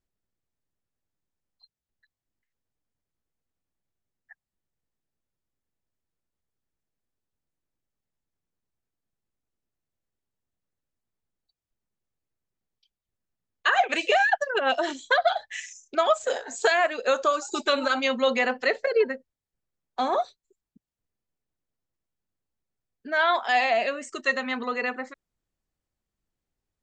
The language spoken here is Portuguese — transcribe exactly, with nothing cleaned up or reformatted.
Ai, obrigada! Nossa, sério, eu tô escutando a minha blogueira preferida. Hã? Não, é, eu escutei da minha blogueira preferida.